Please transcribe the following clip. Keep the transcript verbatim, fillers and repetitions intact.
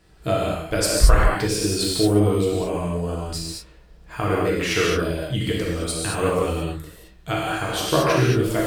uh, best practices for those one-on-ones, how to make sure that you get the most out of them, uh, how structured and effective